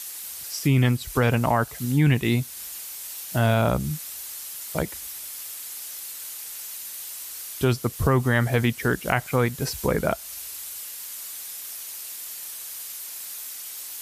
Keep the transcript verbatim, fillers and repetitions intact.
seen and spread in our community. Um, like, does the program Heavy Church actually display that?